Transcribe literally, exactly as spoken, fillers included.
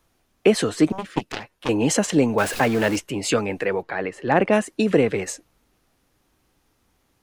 Eso significa que en esas lenguas hay una distinción entre vocales largas y breves.